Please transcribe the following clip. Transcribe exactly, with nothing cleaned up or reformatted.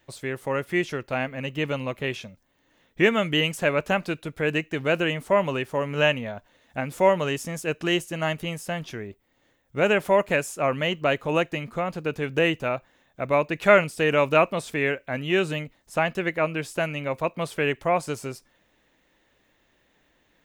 atmosphere for a future time and a given location. Human beings have attempted to predict the weather informally for millennia, and formally since at least the nineteenth century. Weather forecasts are made by collecting quantitative data about the current state of the atmosphere and using scientific understanding of atmospheric processes